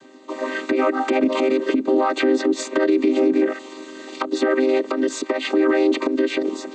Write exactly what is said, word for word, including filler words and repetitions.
They are dedicated people watchers who study behavior, observing it under specially arranged conditions.